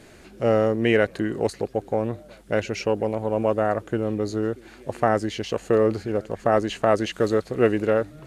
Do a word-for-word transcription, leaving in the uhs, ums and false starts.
méretű oszlopokon, elsősorban, ahol a madár a különböző, a fázis és a föld, illetve a fázis-fázis között rövidre